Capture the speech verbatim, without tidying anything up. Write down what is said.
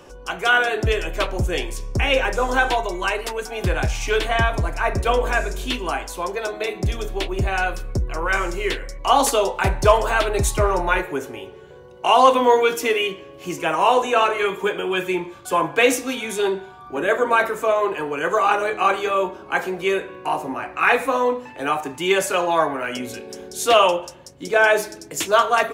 I gotta admit a couple things. A, I don't have all the lighting with me that I should have. Like, I don't have a key light, so I'm gonna make do with what we have around here. Also, I don't have an external mic with me. All of them are with Titty. He's got all the audio equipment with him, so I'm basically using whatever microphone and whatever audio I can get off of my iPhone and off the D S L R when I use it. So, you guys, it's not like